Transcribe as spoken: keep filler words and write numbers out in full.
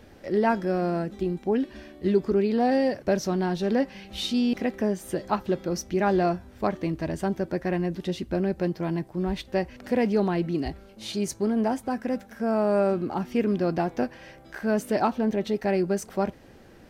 leagă timpul, lucrurile, personajele și cred că se află pe o spirală foarte interesantă pe care ne duce și pe noi pentru a ne cunoaște, cred eu, mai bine. Și spunând asta, cred că afirm deodată că se află între cei care iubesc foarte